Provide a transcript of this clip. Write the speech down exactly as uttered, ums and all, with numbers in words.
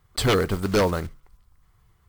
turret of the building.